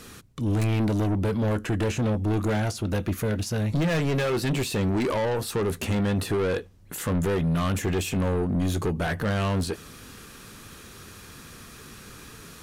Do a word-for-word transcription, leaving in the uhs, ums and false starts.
leaned a little bit more traditional bluegrass. Would that be fair to say? Yeah, you know, it's interesting. We all sort of came into it from very non-traditional musical backgrounds.